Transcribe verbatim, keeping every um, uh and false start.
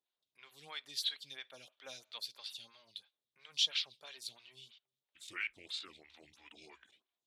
Nous voulons aider ceux qui n'avaient pas leur place dans cet ancien monde. Nous ne cherchons pas les ennuis. Il fallait penser avant de vendre vos drogues.